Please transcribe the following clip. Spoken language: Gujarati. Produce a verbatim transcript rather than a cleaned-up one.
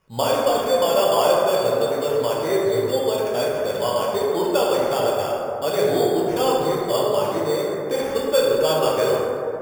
મારી પાસે મારા બાળકના જન્મદિવસ માટે ભેટો પર ખર્ચ કરવા માટે પૂરતા પૈસા હતા અને હું ઉત્સાહભેર પગ માંડીને તે સુંદર દુકાનમાં ગયો.